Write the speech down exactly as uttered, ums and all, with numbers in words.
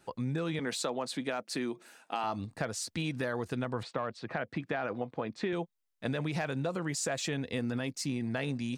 a million or so once we got to um, kind of speed there with the number of starts. It kind of peaked out at one point two. And then we had another recession in the nineteen ninety